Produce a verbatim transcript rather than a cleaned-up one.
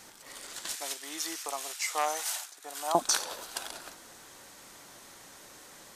Not going to be easy, but I'm going to try to get them out.